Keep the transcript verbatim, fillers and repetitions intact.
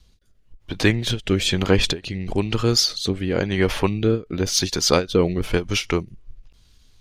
Bedingt durch den rechteckigen Grundriss sowie einiger Funde lässt sich das Alter ungefähr bestimmen.